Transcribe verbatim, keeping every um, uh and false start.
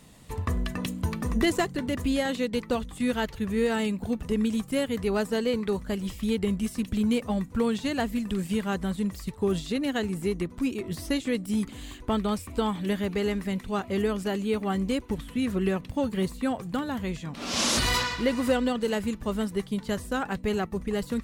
Des actes de pillage et de torture attribués à un groupe de militaires et de Wazalendo qualifiés d'indisciplinés ont plongé la ville d'Uvira dans une psychose généralisée depuis ce jeudi. Pendant ce temps, les rebelles M vingt-trois et leurs alliés rwandais poursuivent leur progression dans la région. Le gouverneur de la ville-province de Kinshasa appelle la population